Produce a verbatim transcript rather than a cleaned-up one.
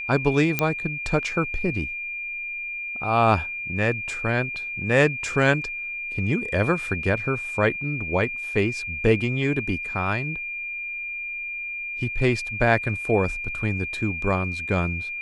I believe I could touch her pity. Ah, Ned Trent, Ned Trent, can you ever forget her frightened white face begging you to be kind? He paced back and forth between the two bronze guns,